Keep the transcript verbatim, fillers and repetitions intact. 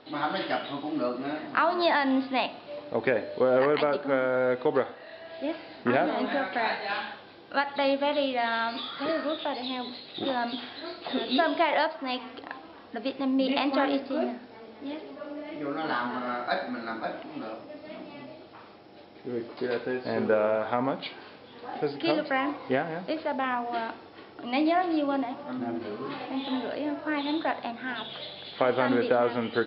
Mà không chụp thôi cũng được nữa. Only on snake. Okay. Well, what about uh, cobra? Yes. You have? And cobra. But they very uh, very good for the health. Um, some kind of snake, the Vietnamese enjoy eating. Yes. Dù nó làm ít mình làm ít cũng được. And uh, how much? Kilogram. Yeah, yeah. It's about. Uh, Nếu nhớ nhiều hơn này, năm trăm rưỡi, five hundred and half. Five hundred thousand per